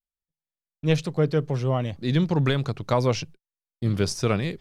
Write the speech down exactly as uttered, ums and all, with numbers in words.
нещо, което е пожелание. Един проблем, като казваш инвестиране,